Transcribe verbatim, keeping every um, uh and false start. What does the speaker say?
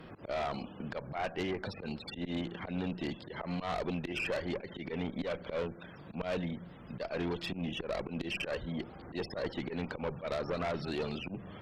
gaba ɗaya ya kasance hannunta yake, amma abin da ya shahi ake ganin iyakar Mali da arewacin Nijar abin da ya shahi yasa ake ganin kamar barazana yanzu